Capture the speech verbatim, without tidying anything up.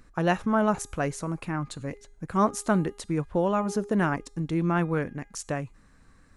I left my last place on account of it. I can't stand it to be up all hours of the night and do my work next day.